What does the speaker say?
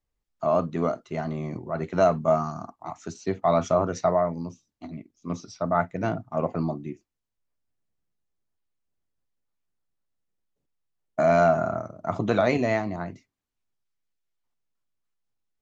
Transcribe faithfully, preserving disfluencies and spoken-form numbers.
اقضي وقت يعني، وبعد كده ابقى في الصيف على شهر سبعة ونص، يعني في نص سبعة كده هروح المالديف. آه، اخد العيلة يعني عادي.